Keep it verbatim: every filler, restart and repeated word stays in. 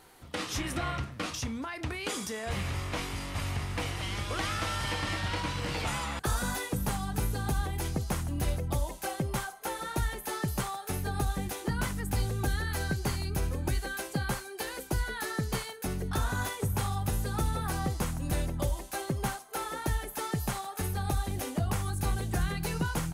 She's not, she might be dead. I saw the sign, and it opened up my eyes. I saw the sign, life is demanding without understanding. I saw the sign, and it opened up my eyes. I saw the sign, and no one's gonna drag you up.